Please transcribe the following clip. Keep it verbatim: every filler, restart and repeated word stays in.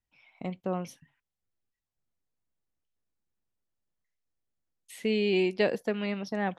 Entonces, sí, yo estoy muy emocionada